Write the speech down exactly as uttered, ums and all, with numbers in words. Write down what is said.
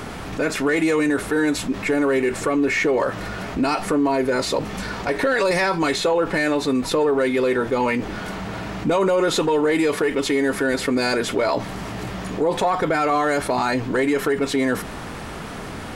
That's radio interference generated from the shore, not from my vessel. I currently have my solar panels and solar regulator going. No noticeable radio frequency interference from that as well. We'll talk about R F I, radio frequency interference.